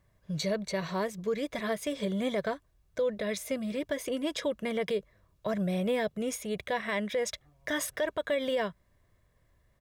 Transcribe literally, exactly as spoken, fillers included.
जब जहाज बुरी तरह से हिलने लगा तो डर से मेरे पसीने छूटने लगे और मैंने अपनी सीट का हैंडरेस्ट कसकर पकड़ लिया।